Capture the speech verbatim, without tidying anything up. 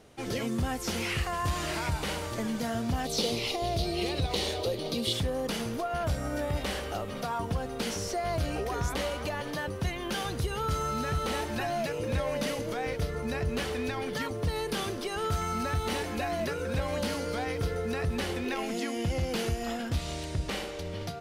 You might say hi, and I might say hey, but you shouldn't worry about what they say, cause they got nothing on you, babe. Nothing on you, babe. Nothing on you. Nothing on you, nothing on you, babe. Nothing on you.